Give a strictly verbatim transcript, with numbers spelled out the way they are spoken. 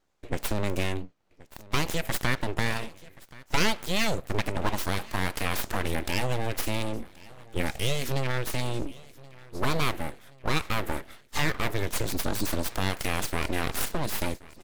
You're tuning in. Thank you for stopping by. Thank you for making the What If Life podcast part of your daily routine, your evening routine, whenever, wherever, however you're choosing to listen to this podcast right now. I just want to say